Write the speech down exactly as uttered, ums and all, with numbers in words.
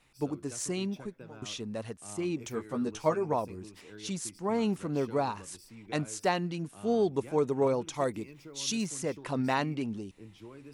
But with the same quick motion that had saved her from the Tartar robbers, she sprang from their grasp, and standing full before the royal target, she said commandingly,